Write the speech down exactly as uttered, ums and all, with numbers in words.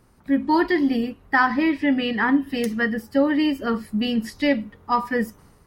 Reportedly, Tahir remained unfazed by the stories of being stripped of his